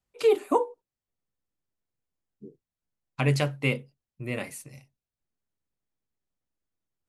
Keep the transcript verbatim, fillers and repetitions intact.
ケーだよ。腫れちゃって出ないですね。